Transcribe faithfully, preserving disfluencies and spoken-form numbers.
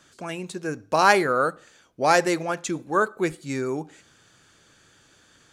Explain to the buyer why they want to work with you.